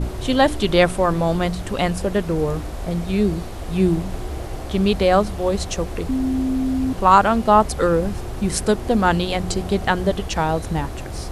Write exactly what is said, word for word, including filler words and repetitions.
She left you there for a moment to answer the door, and you, you, Jimmie Dale's voice choked it. Plot on God's earth, you slipped the money and took it under the child's mattress.